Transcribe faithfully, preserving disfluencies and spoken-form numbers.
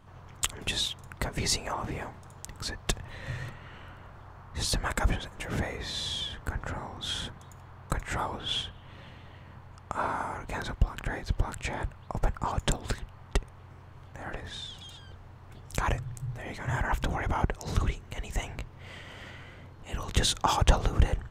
I'm just confusing all of you. Exit. System Mac options interface. Controls. Controls. Uh, cancel block trades, block chat. Open auto loot. There it is. Got it. There you go. Now I don't have to worry about looting anything. It'll just auto loot it